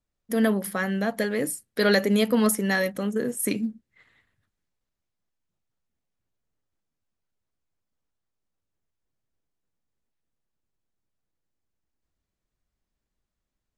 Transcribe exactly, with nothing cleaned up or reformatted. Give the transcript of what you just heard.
de una bufanda, tal vez, pero la tenía como si nada, entonces sí.